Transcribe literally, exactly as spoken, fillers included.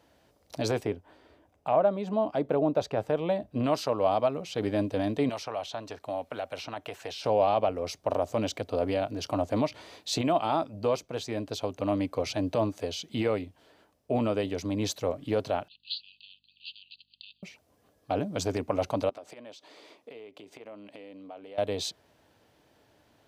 Es decir, ahora mismo hay preguntas que hacerle no solo a Ábalos, evidentemente, y no solo a Sánchez como la persona que cesó a Ábalos por razones que todavía desconocemos, sino a dos presidentes autonómicos entonces y hoy, uno de ellos ministro y otra... ¿Vale? Es decir, por las contrataciones eh, que hicieron en Baleares